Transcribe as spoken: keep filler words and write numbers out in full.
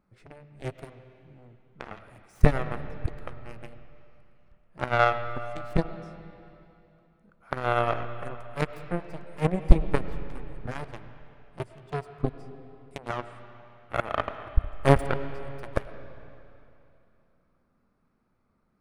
experiment become maybe uh, proficient uh, and expert in anything that you can imagine if you just put enough uh, effort into that.